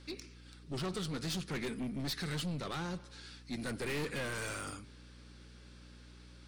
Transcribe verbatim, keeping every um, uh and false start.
vosaltres mateixos, perquè més que res un debat, intentaré eh,